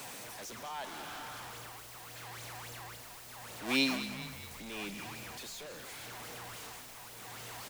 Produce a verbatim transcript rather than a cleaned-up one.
as a body, we need to serve.